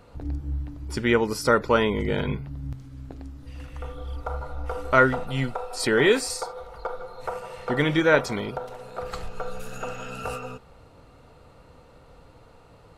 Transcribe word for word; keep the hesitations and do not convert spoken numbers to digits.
to be able to start playing again. Are you serious? You're gonna do that to me?